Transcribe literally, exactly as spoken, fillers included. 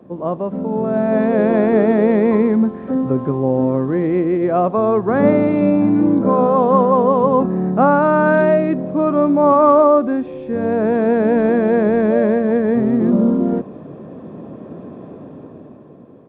Of a flame, the glory of a rainbow, I'd put 'em all to shame.